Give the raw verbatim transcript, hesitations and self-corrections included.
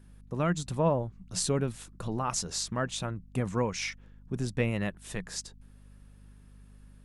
The largest of all, a sort of colossus, marched on Gavroche with his bayonet fixed.